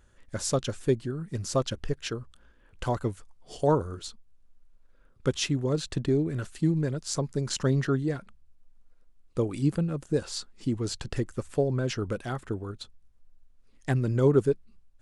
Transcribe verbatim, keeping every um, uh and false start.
as such a figure in such a picture, talk of horrors. But she was to do in a few minutes something stranger yet, though even of this he was to take the full measure but afterwards. And the note of it